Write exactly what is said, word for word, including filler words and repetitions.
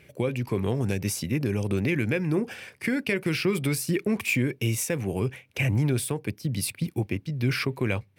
Pourquoi, du comment, on a décidé de leur donner le même nom que quelque chose d'aussi onctueux et savoureux qu'un innocent petit biscuit aux pépites de chocolat.